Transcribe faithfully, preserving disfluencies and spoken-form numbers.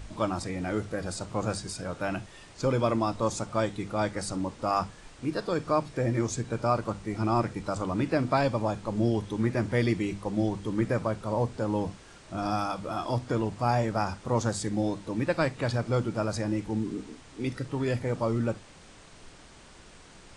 mukana siinä yhteisessä prosessissa, joten se oli varmaan tuossa kaikki kaikessa, mutta mitä toi kapteenius sitten tarkoitti ihan arkitasolla? Miten päivä vaikka muuttui, miten peliviikko muuttui, miten vaikka ottelu, ää, ottelupäivä, prosessi muuttui? Mitä kaikkea sieltä löytyi tällaisia, niin kuin, mitkä tuli ehkä jopa yllättäen?